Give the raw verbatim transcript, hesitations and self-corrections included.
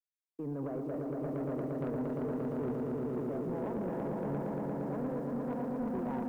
in the way that we get more.